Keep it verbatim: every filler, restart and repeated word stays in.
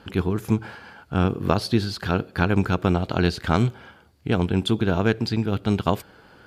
geholfen, was dieses Kaliumcarbonat alles kann. Ja, und im Zuge der Arbeiten sind wir auch dann drauf